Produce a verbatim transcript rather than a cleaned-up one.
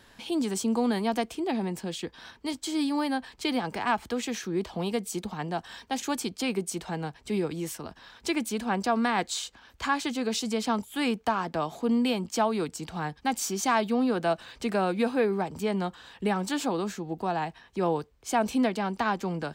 Hinge 的新功能要在 Tinder 上面测试，那这是因为呢，这两个 App 都是属于同一个集团的。那说起这个集团呢，就有意思了。这个集团叫 Match， 它是这个世界上最大的婚恋交友集团。那旗下拥有的这个约会软件呢，两只手都数不过来，有像 Tinder 这样大众的，